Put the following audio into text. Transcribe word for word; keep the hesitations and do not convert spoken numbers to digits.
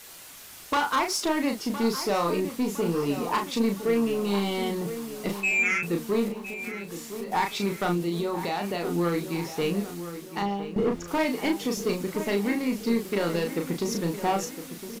Well, I started to do so increasingly, actually bringing in the breathing techniques actually from the yoga that we're using. And it's quite interesting because I really do feel that the participant tells